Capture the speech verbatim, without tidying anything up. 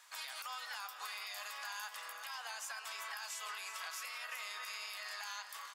Abrirnos la puerta, cada santista solista se revela.